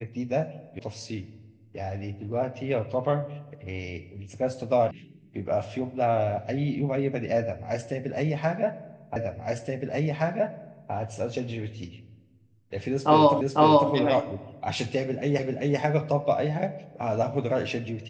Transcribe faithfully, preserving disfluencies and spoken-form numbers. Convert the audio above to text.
جديدة بتفصيل. يعني دلوقتي يعتبر إيه، الذكاء الاصطناعي بيبقى في يومنا، أي يوم أي بني آدم عايز تعمل أي حاجة، آدم عايز تعمل أي حاجة هتسأل شات جي بي تي. يعني في ناس بت- في اه ناس اه بتاخد دي حقيقة. رأيه عشان تعمل أي تعمل أي حاجة، تطبق أي حاجة هتاخد رأي شات جي بي تي.